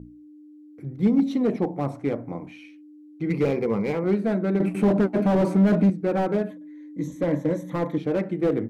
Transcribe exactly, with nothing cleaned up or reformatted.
din için de çok baskı yapmamış gibi geldi bana. Yani o yüzden böyle bir sohbet havasında biz beraber isterseniz tartışarak gidelim.